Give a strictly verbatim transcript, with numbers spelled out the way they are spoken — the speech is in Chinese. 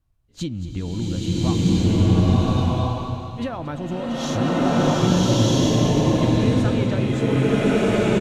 净流入的情况。接下来我们来说说十年有关商业交易所。